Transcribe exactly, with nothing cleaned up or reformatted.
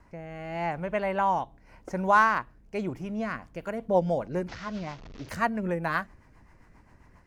แกไม่เป็นไรหรอกฉันว่าแกอยู่ที่เนี่ยแกก็ได้โปรโมทเลื่อนขั้นไงอีกขั้นหนึ่งเลยนะ